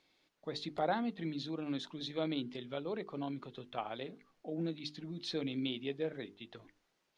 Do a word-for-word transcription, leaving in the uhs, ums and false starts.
Questi parametri misurano esclusivamente il valore economico totale o una distribuzione media del reddito.